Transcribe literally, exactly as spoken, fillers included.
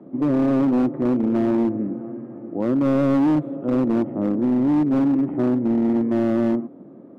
ذلك العهد ولا يسأل حبيب حميما.